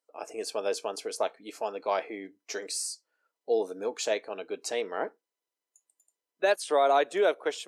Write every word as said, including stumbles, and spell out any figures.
I think it's one of those ones where it's like you find the guy who drinks all of the milkshake on a good team, right? That's right. I do have question